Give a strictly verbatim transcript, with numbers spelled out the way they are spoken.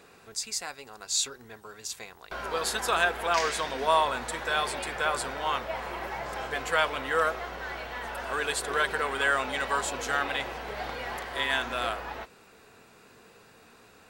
he's having on a certain member of his family. Well, since I had Flowers on the Wall in two thousand, two thousand one, I've been traveling Europe. I released a record over there on Universal Germany, and uh,